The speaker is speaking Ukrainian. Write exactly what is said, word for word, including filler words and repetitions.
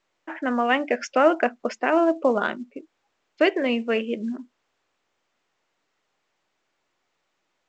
На маленьких столиках поставили по лампі. Видно й вигідно.